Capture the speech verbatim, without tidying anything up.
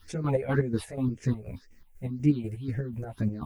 So many utter the same things. Indeed, he heard nothing else.